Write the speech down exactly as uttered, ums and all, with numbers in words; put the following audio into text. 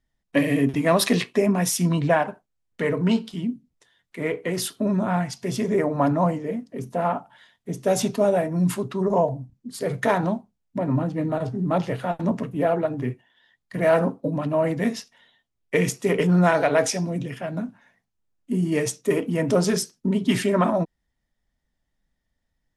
Eh, digamos que el tema es similar, pero Mickey, que es una especie de humanoide, está, está situada en un futuro cercano, bueno, más bien más, más lejano, porque ya hablan de crear humanoides este, en una galaxia muy lejana. Y, este, y entonces Mickey firma un